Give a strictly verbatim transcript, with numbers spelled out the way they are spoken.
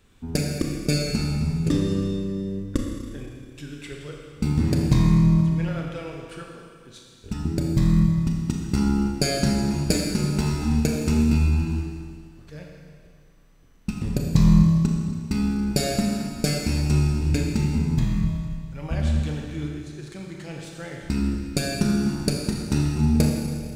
And do the triplet. The minute I'm done with the triplet, it's... Okay? And I'm actually going to do, it's, it's going to be kind of strange.